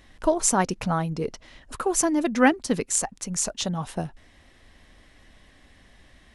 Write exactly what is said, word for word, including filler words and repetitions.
Of course I declined it. Of course I never dreamt of accepting such an offer.